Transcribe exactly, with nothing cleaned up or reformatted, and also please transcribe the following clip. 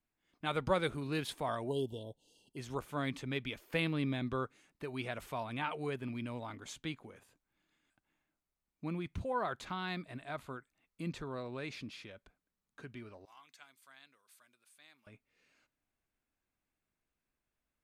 Now, the brother who lives far away there is referring to maybe a family member that we had a falling out with and we no longer speak with. When we pour our time and effort into a relationship, could be with a longtime friend or a friend of the family,